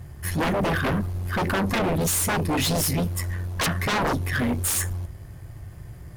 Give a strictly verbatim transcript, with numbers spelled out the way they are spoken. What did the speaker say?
Fiandera fréquenta le lycée de jésuites à Kaliningrad.